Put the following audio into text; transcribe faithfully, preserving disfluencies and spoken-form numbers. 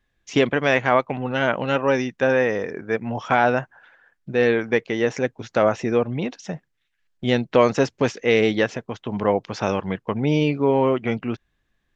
siempre me dejaba como una, una ruedita de, de mojada de, de que a ella se le gustaba así dormirse. Y entonces, pues ella se acostumbró pues a dormir conmigo, yo incluso